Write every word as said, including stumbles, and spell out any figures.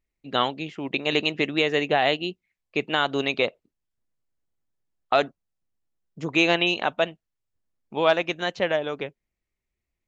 गांव की शूटिंग है, लेकिन फिर भी ऐसा दिखाया है कि कितना आधुनिक है। और झुकेगा नहीं अपन, वो वाला कितना अच्छा डायलॉग है।